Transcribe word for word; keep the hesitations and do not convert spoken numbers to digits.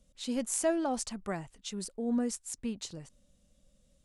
She had so lost her breath that she was almost speechless.